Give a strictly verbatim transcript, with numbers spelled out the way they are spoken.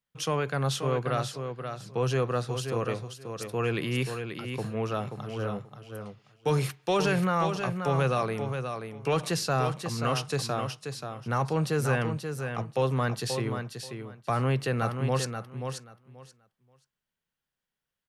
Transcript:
človeka na svoj obraz, Boží obraz ho stvoril. Stvoril ich ako muža a ženu. Boh ich požehnal a povedal im, ploďte sa a množte sa, naplňte zem a pozmaňte si ju, panujte nad morským